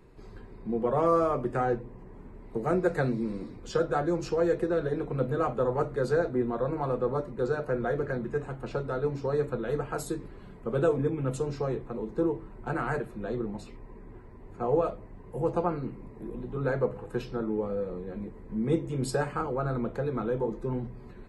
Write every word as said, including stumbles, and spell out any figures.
المباراه بتاعت اوغندا كان شد عليهم شويه كده، لان كنا بنلعب ضربات جزاء، بيمرنهم على ضربات الجزاء، فاللعيبه كانت بتضحك فشد عليهم شويه، فاللعيبه حست فبداوا يلموا نفسهم شويه. فانا قلت له انا عارف اللعيب المصري، فهو هو طبعا دول لعيبه بروفيشنال ويعني مدي مساحه. وانا لما اتكلم مع اللعيبه قلت لهم